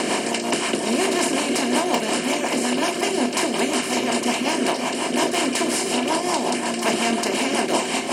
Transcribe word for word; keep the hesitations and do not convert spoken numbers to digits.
You just need to know that there is nothing too big for him to handle, nothing too small for him to handle.